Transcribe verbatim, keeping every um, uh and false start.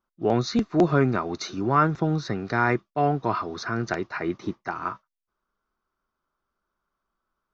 黃師傅去牛池灣豐盛街幫個後生仔睇跌打